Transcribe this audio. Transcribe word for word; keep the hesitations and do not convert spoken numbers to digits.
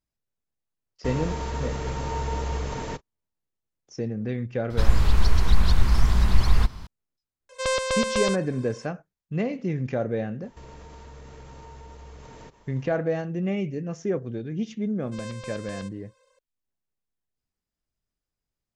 Senin senin de Hünkar Beğenmiş. Hiç yemedim desem. Neydi Hünkar Beğendi? Hünkar Beğendi neydi? Nasıl yapılıyordu? Hiç bilmiyorum ben Hünkar Beğendi'yi.